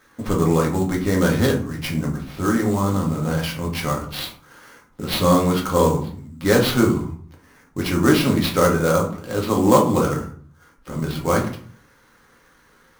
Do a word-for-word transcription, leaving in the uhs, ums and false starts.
for the label became a hit, reaching number thirty-one on the national charts. The song was called Guess Who, which originally started out as a love letter from his wife